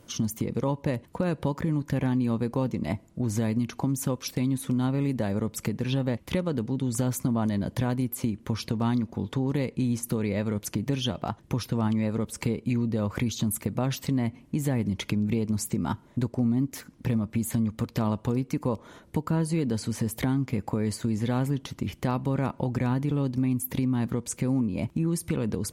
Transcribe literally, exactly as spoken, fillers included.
Europe koja je pokrenuta ranije ove godine. U zajedničkom saopštenju su naveli da evropske države treba da budu zasnovane na tradiciji, poštovanju kulture i istorije evropskih država, poštovanju evropske i judeo-hrišćanske baštine i zajedničkim vrijednostima. Dokument, prema pisanju portala Politico, pokazuje da su se stranke koje su iz različitih tabora ogradile od mainstreama Evropske unije i uspjele da uspostavljaju